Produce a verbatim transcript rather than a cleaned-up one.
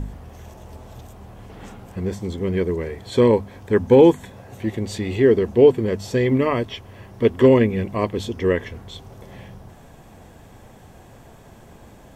and this one's going the other way. So they're both, if you can see here, they're both in that same notch, but going in opposite directions.